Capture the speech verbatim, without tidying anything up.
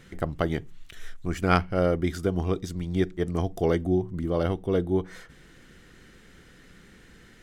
kampaně. Možná bych zde mohl i zmínit jednoho kolegu, bývalého kolegu,